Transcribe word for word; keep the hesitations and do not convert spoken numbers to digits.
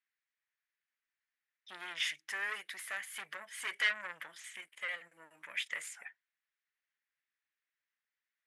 Il est juteux et tout ça, c'est bon, c'est tellement bon, c'est tellement bon, je t'assure.